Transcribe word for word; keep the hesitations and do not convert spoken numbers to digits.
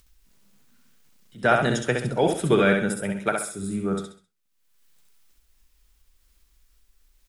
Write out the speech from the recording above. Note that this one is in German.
Die Daten entsprechend aufzubereiten, ist ein Klacks für Siebert.